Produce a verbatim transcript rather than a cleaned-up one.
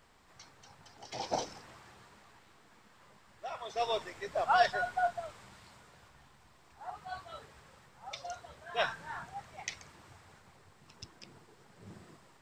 Vamos, Javote, que está baixo.